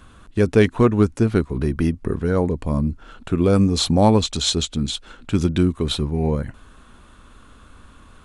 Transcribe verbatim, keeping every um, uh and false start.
Yet they could with difficulty be prevailed upon to lend the smallest assistance to the Duke of Savoy.